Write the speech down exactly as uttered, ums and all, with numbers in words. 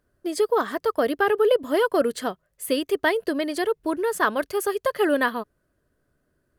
ନିଜକୁ ଆହତ କରିପାର ବୋଲି ଭୟ କରୁଛ, ସେଇଥିପାଇଁ ତୁମେ ନିଜର ପୂର୍ଣ୍ଣ ସାମର୍ଥ୍ୟ ସହିତ ଖେଳୁନାହଁ ।